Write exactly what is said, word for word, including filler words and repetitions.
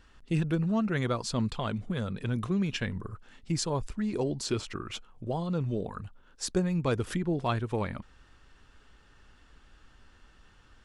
He had been wandering about some time when, in a gloomy chamber, he saw three old sisters, wan and worn, spinning by the feeble light of a lamp.